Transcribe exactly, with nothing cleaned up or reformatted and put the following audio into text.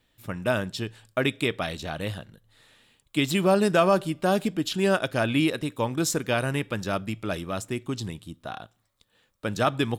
फंडां 'च अड़िक्के पाए जा रहे हैं। केजरीवाल ने दावा किया कि पिछलियां अकाली अते कांग्रेस सरकारां ने पंजाब की भलाई वास्ते कुछ नहीं किया। पंजाब के